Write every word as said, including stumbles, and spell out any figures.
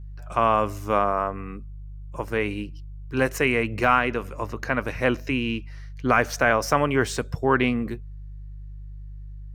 of um, of a, let's say, a guide of, of a kind of a healthy lifestyle, someone you're supporting